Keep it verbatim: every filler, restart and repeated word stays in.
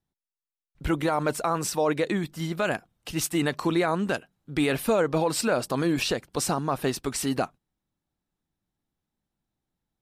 Programmets ansvariga utgivare, Kristina Colliander, ber förbehållslöst om ursäkt på samma Facebook-sida.